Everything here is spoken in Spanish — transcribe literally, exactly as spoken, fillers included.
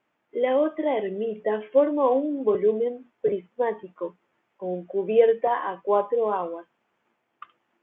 La otra ermita forma un volumen prismático con cubierta a cuatro aguas.